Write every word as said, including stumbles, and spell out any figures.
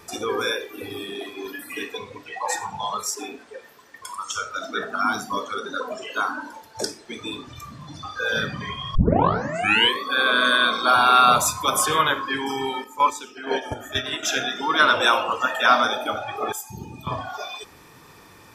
dove i detenuti possono muoversi una certa libertà e svolgere delle attività. Quindi ehm, eh, la situazione più, forse più felice in Liguria l'abbiamo a Porta Chiavari, che è un piccolo istituto